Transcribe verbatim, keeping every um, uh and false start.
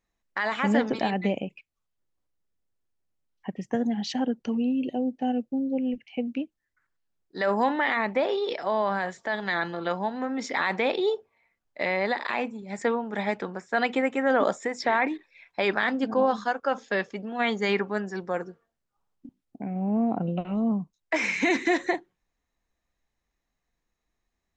على حسب الناس دول مين الناس. أعدائك. هتستغني عن الشعر الطويل أوي بتاع رابنزل اللي بتحبيه؟ لو هم اعدائي اه هستغنى عنه، لو هم مش اعدائي آه لا عادي هسيبهم براحتهم. بس انا كده كده لو قصيت شعري هيبقى عندي قوة اه. خارقة في في دموعي زي رابنزل برضو. اه الله.